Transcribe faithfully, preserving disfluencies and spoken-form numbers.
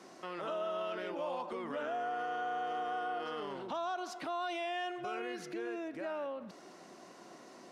Honey, walk around. Hot as cayenne, but it's good, God.